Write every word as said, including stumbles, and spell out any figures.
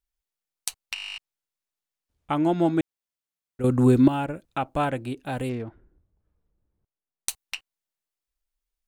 Ang'o momiyo dwe mar apar gi ariyo